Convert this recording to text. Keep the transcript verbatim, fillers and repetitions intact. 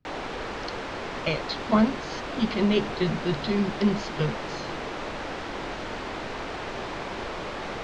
At once he connected the two incidents.